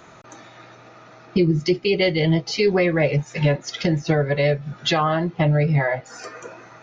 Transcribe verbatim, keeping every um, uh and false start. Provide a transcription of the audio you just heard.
He was defeated in a two-way race against Conservative John Henry Harris.